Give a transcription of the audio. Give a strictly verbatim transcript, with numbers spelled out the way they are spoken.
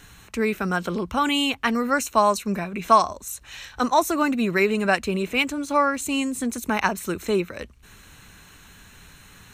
Victory from My Little Pony, and Reverse Falls from Gravity Falls. I'm also going to be raving about Danny Phantom's horror scene since it's my absolute favorite.